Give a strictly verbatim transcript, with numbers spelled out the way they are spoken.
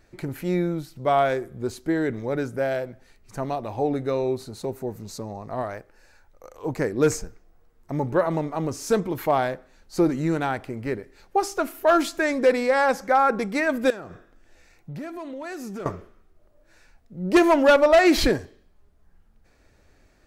confused by the Spirit and what is that? He's talking about the Holy Ghost and so forth and so on. All right. Okay, listen. I'm going I'm I'm to simplify it so that you and I can get it. What's the first thing that he asked God to give them? Give them wisdom. Give them revelation.